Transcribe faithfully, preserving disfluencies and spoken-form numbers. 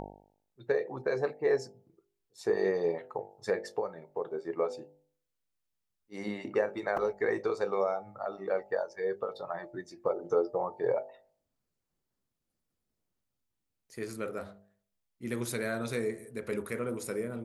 Usted, usted es el que es, se, como se expone, por decirlo así. Y, y al final el crédito se lo dan al, al que hace de personaje principal. Entonces, como que ah, Sí, eso es verdad. ¿Y le gustaría, no sé, de peluquero le gustaría en